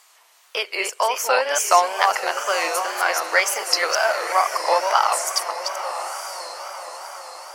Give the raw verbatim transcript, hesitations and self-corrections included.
It is also the song that concludes the most recent tour, Rock or Bust.